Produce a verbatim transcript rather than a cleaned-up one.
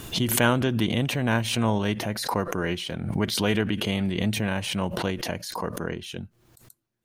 He founded the International Latex Corporation, which later became the International Playtex Corporation.